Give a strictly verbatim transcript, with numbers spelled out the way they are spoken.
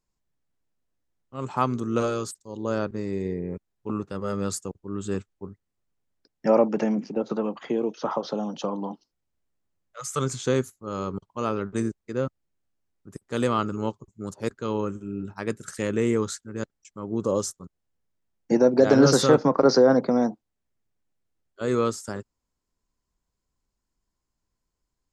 الحمد لله يا اسطى، والله يعني كله تمام يا اسطى، وكله زي الفل. يا رب دايما كده تبقى بخير وبصحة وسلامة إن شاء الله. يا اسطى لسه شايف آه، مقال على الريديت كده، بتتكلم عن المواقف المضحكة والحاجات الخيالية والسيناريوهات مش موجودة أصلا. إيه ده بجد؟ أنا يعني لسه مثلا، شايف مقالة زي يعني كمان. أيوة يا اسطى، يعني